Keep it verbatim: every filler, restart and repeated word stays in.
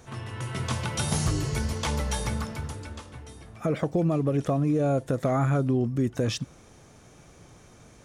الحكومة البريطانية تتعهد بتشديد